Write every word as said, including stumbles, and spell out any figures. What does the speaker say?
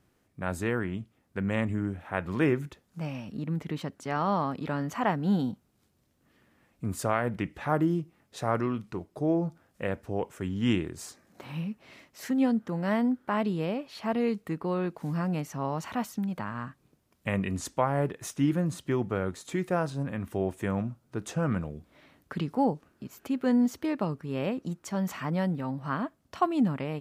Nazeri, the man who had lived. 네, 이름 들으셨죠? 이런 사람이 inside the Paris Charles de Gaulle airport for years. 네, 수년 동안 파리의 샤를 드골 공항에서 살았습니다. And inspired Steven Spielberg's two thousand four film The Terminal. 그리고 스티븐 스필버그의 이천사 년 영화 터미널에